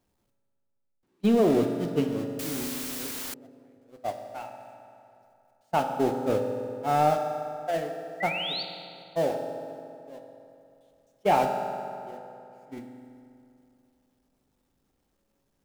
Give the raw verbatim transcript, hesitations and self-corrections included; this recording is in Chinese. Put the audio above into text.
因为我之前有去和老大上过课，他在上课之后，假日